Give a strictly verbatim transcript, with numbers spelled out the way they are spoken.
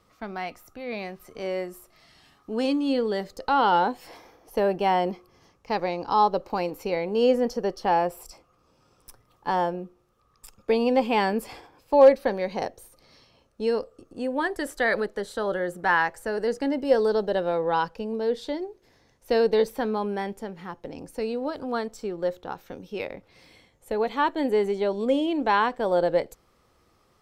from my experience is when you lift off, so again, covering all the points here, knees into the chest, um, bringing the hands forward from your hips. You, you want to start with the shoulders back, so there's going to be a little bit of a rocking motion, so there's some momentum happening. So you wouldn't want to lift off from here. So what happens is, is you'll lean back a little bit.